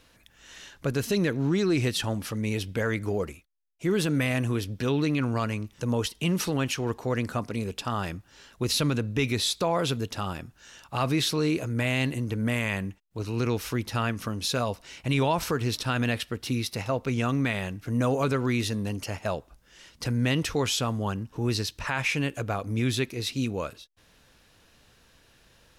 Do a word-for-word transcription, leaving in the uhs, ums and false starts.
But the thing that really hits home for me is Berry Gordy. Here is a man who is building and running the most influential recording company of the time with some of the biggest stars of the time. Obviously, a man in demand with little free time for himself. And he offered his time and expertise to help a young man for no other reason than to help, to mentor someone who is as passionate about music as he was.